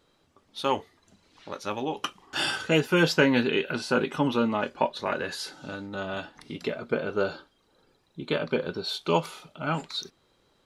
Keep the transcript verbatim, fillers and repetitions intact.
So let's have a look. Okay, the first thing is, as I said, it comes in like pots like this, and uh, you get a bit of the you get a bit of the stuff out.